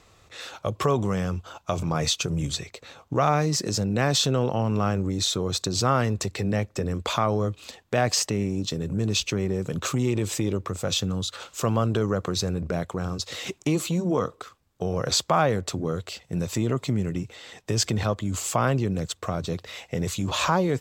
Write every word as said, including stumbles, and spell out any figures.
a program of Maestro Music. Rise is a national online resource designed to connect and empower backstage and administrative and creative theater professionals from underrepresented backgrounds. If you work or aspire to work in the theater community, this can help you find your next project. And if you hire